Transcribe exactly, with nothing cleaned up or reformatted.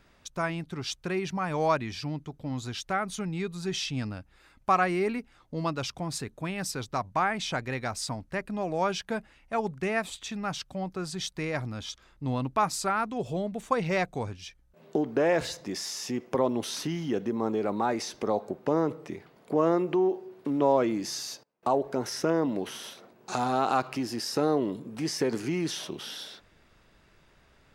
Está entre os três maiores, junto com os Estados Unidos e China. Para ele, uma das consequências da baixa agregação tecnológica é o déficit nas contas externas. No ano passado, o rombo foi recorde. O déficit se pronuncia de maneira mais preocupante quando nós alcançamos a aquisição de serviços